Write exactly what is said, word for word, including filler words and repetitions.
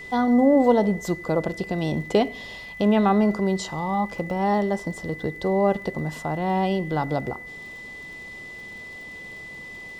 una nuvola di zucchero praticamente, e mia mamma incominciò: oh, che bella, senza le tue torte come farei, bla bla bla.